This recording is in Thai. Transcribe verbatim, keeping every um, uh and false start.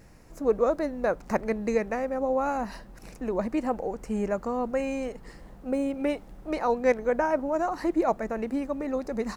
สมมติว่าเป็นแบบตัดเงินเดือนได้ไหมเพราะว่าหรือว่าให้พี่ทำโอทีแล้วก็ไม่ไม่ไม่ไม่เอาเงินก็ได้เพราะว่าถ้าให้พี่ออกไปตอนนี้พี่ก็ไม่รู้จะไปท